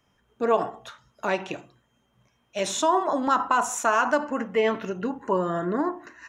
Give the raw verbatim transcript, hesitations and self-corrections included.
Pronto, aqui, ó. É só uma passada por dentro do pano,